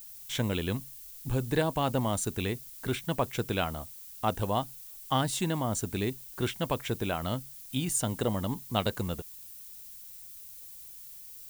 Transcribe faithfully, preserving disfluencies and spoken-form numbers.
വർഷങ്ങളിലും ഭദ്രാപാദമാസത്തിലെ കൃഷ്ണപക്ഷത്തിലാണ് അഥവാ ആശ്വിനമാസത്തിലെ കൃഷ്ണപക്ഷത്തിലാണ് ഈ സംക്രമണം നടക്കുന്നത്.